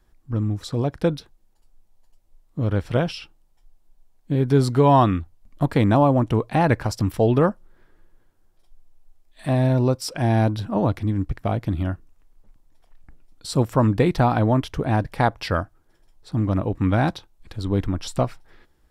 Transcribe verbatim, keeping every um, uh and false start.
Remove selected. Refresh. It is gone. Okay, now I want to add a custom folder. Uh, let's add, oh, I can even pick the icon here. So from data, I want to add capture. So I'm going to open that. It has way too much stuff.